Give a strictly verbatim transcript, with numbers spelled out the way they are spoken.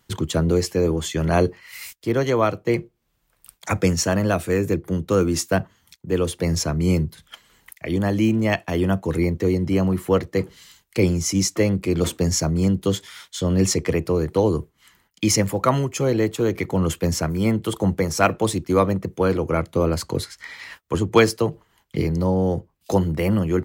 escuchando este devocional, quiero llevarte a pensar en la fe desde el punto de vista de los pensamientos. Hay una línea, hay una corriente hoy en día muy fuerte que insiste en que los pensamientos son el secreto de todo. Y se enfoca mucho el hecho de que con los pensamientos, con pensar positivamente, puedes lograr todas las cosas. Por supuesto, eh, no condeno yo el